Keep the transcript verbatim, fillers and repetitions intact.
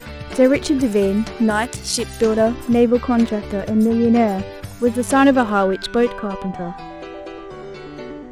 Sir Richard Devine, knight, shipbuilder, naval contractor and millionaire, was the son of a Harwich boat carpenter.